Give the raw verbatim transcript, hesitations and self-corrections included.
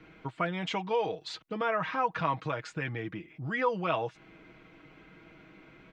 or financial goals, no matter how complex they may be. Real wealth